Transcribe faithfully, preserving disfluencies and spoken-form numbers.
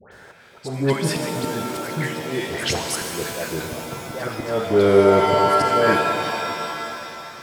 Son boulot ici, c'est de cultiver, et je pense que vous n'avez pas de professionnel.